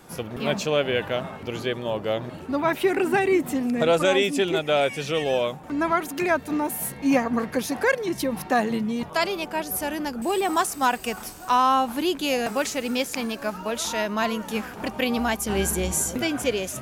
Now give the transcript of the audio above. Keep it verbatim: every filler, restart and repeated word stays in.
На человека. Друзей много. Ну, вообще разорительно. Разорительно, да, тяжело. На ваш взгляд, у нас ярмарка шикарнее, чем в Таллине? В Таллине, кажется, рынок более масс-маркет, а в Риге больше ремесленников, больше маленьких предпринимателей здесь. Это интересно.